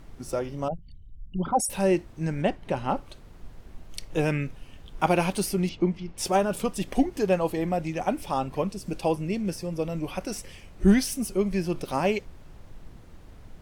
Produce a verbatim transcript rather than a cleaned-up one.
sage ich mal. Du hast halt eine Map gehabt, ähm, aber da hattest du nicht irgendwie zweihundertvierzig Punkte dann auf einmal, die du anfahren konntest mit tausend Nebenmissionen, sondern du hattest höchstens irgendwie so drei